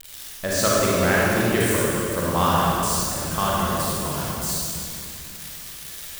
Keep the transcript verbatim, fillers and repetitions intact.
as something radically different from minds and continents of minds.